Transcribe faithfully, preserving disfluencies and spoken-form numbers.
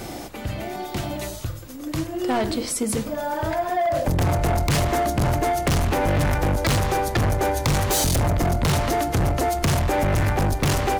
Tercih sizin.